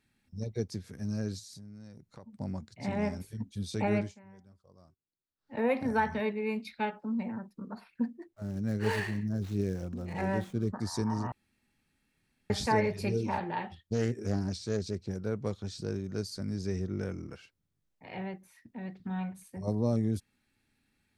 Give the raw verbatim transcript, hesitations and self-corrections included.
Negatif enerjisini kapmamak için yani Evet. mümkünse Evet, evet. görüşmeyelim falan. Öyle zaten Yani öyle birini çıkarttım hayatımdan. e, negatif enerji yayarlar böyle Evet. sürekli seni işte Aşağıya çekerler. zeh- yani aşağıya çekerler bakışlarıyla seni zehirlerler. Evet. Evet maalesef. Vallahi